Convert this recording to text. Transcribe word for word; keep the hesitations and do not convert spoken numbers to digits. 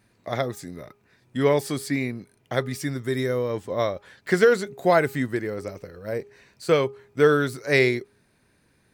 I have seen that. You also seen, have you seen the video of, uh, cause there's quite a few videos out there, right? So there's a